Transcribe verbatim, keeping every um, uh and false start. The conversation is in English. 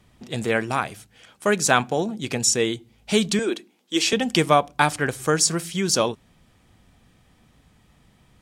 in their life. For example, you can say, "Hey dude, you shouldn't give up after the first refusal."